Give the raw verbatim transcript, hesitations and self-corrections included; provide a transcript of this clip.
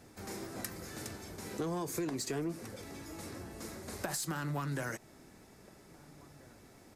No hard feelings, Jamie. Best man wonder.